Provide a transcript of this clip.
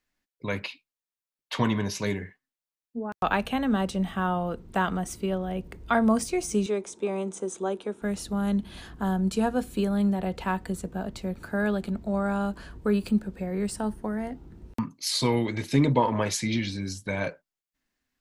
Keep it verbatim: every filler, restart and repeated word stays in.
like twenty minutes later. Wow, I can't imagine how that must feel like. Are most of your seizure experiences like your first one? Um, do you have a feeling that attack is about to occur, like an aura, where you can prepare yourself for it? So the thing about my seizures is that